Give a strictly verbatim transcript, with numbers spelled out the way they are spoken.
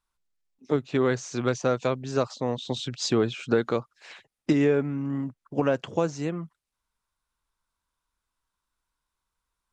OK, ouais, c'est bah, ça va faire bizarre sans sans ce petit, ouais, je suis d'accord et hem, pour la troisième